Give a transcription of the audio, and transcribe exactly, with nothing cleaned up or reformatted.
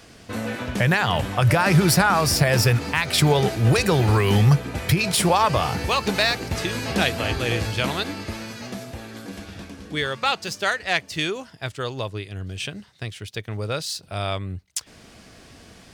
And now, a guy whose house has an actual wiggle room, Pete Schwaba. Welcome back to Nightlight, ladies and gentlemen. We are about to start Act Two after a lovely intermission. Thanks for sticking with us. Um,